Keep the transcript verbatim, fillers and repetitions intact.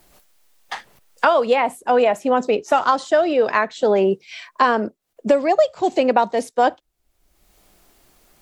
Oh, yes. Oh, yes. He wants me. So I'll show you actually. Um, the really cool thing about this book